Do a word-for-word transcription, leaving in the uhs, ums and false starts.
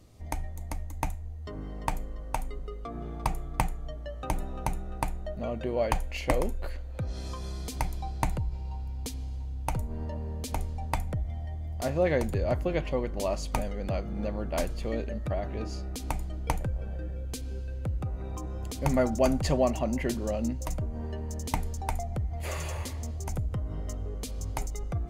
Now do I choke? I feel like I did. I feel like I choked at the last spam, even though I've never died to it in practice. In my one to one hundred run.